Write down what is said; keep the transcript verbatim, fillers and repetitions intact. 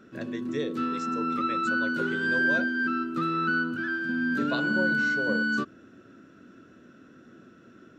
And they did. They still came in. So I'm like, okay, you know what? If I'm going short